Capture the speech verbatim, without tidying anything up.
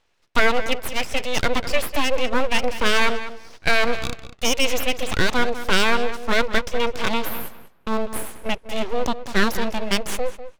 Dann gibt es welche, die an der Küste in die Wohnwagen fahren. Ähm, die, die sich wirklich Adern fahren vor Buckingham Palace und mit den hunderttausenden Menschen.